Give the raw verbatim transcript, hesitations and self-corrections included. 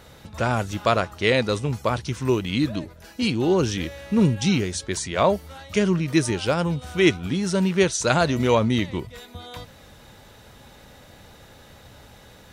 Dar de paraquedas num parque florido. E hoje, num dia especial, quero lhe desejar um feliz aniversário, meu amigo.